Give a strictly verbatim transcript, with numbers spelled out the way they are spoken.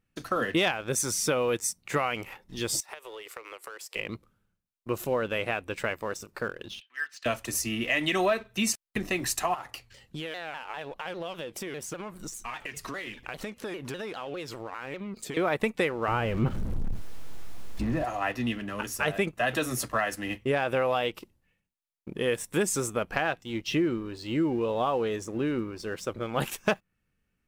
occurred. Yeah, this is so it's drawing just heavily from the first game before they had the Triforce of Courage. Weird stuff to see. And you know what? These fucking things talk. Yeah, I I love it too. Some of this, uh, it's great. I think they do they always rhyme too? I think they rhyme. Do they? Oh, I didn't even notice that. I think that doesn't surprise me. Yeah, they're like, if this is the path you choose, you will always lose, or something like that.